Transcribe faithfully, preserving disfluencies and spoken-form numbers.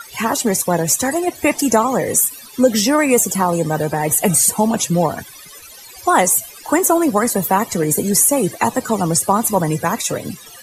Cashmere sweaters starting at fifty dollars. Luxurious Italian leather bags, and so much more. Plus, Quince only works with factories that use safe, ethical, and responsible manufacturing.